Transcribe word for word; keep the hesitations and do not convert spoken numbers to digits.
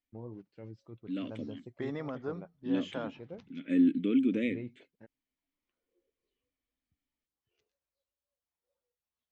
مور وترافيس سكوت لا والكلام ده طبعا سكة Benim واضح adım ولا لا طبعا Yaşar. كده لا، ال- دول جداد دريك